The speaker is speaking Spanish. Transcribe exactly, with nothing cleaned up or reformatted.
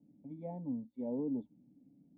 había anunciado los